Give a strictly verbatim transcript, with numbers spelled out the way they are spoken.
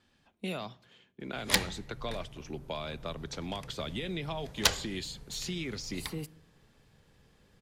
Joo. Niin näin ollen sitten kalastuslupaa ei tarvitse maksaa. Jenni Haukio siis siirsi... Si-